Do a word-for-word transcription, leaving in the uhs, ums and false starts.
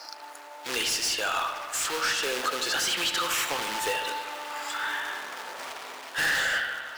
nächstes Jahr vorstellen könnte, dass ich mich darauf freuen werde.